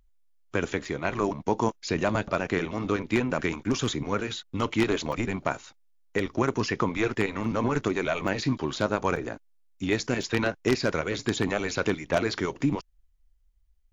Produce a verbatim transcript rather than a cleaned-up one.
Perfeccionarlo un poco, se llama para que el mundo entienda que incluso si mueres, no quieres morir en paz. El cuerpo se convierte en un no muerto y el alma es impulsada por ella. Y esta escena, es a través de señales satelitales que Optimus